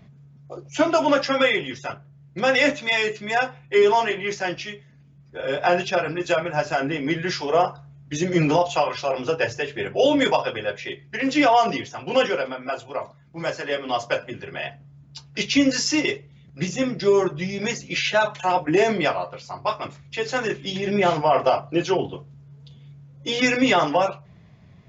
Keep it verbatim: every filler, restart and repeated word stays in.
sən də buna kömək eləyirsən. Mən etməyə etməyə elan eləyirsən ki, Əli Kərimli, Cəmil Həsənli, Milli Şura bizim inqilab çağırışlarımıza dəstək verib. Olmuyor baxı belə bir şey. Birinci yalan deyirsən. Buna görə mən məcburam bu məsələyə münasibət bildirməyə. İkincisi, bizim gördüyümüz işə problem yaradırsan. Baxın, keçən il iyirmi yanvarda necə oldu? iyirmi yanvar